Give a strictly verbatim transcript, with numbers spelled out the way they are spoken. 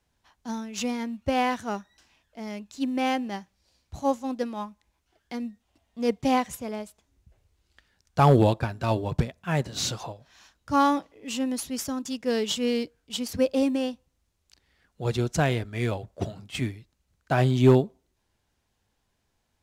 Euh, j'ai un père euh, qui m'aime profondément, un, un père céleste. 当我感到我被爱的时候， Quand je me suis senti que je, je suis aimé, 我就再也没有恐惧、担忧。